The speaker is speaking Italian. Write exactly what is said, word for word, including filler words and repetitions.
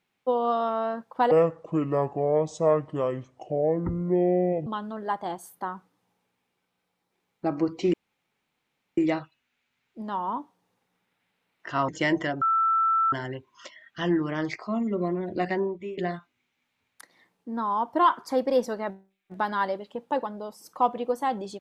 Oh, qual è? È quella cosa che ha il collo. Ma non la testa. La bottiglia. No? Cavolo, niente la banale. Allora, al collo, ma non- la candela. No, però ci hai preso che è banale, perché poi quando scopri cos'è dici